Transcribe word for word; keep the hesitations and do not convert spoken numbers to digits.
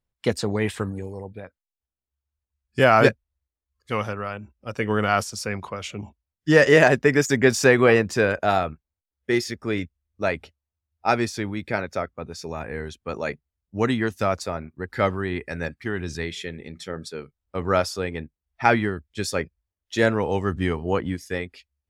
gets away from you a little bit. Yeah. yeah. I, go ahead, Ryan. I think we're going to ask the same question. Yeah. Yeah. I think this is a good segue into, um, basically like, obviously we kind of talked about this a lot, Ayers, but like, what are your thoughts on recovery and then periodization in terms of, of wrestling, and how your just like general overview of what you think